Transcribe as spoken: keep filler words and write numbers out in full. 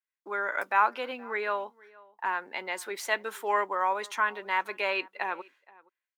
we're about getting real. Um, and as we've said before, we're always trying to navigate uh,